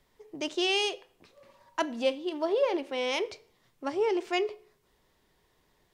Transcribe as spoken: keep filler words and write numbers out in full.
देखिए अब यही वही एलिफेंट वही एलिफेंट